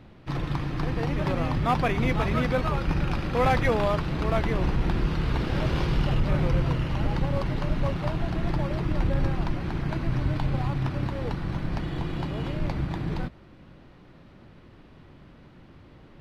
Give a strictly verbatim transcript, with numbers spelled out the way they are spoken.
ना परी नहीं परी नहीं बिल्कुल थोड़ा क्यों और थोड़ा क्यों